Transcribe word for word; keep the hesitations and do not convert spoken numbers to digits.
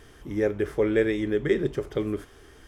yerde follere ina ɓeyda coftal no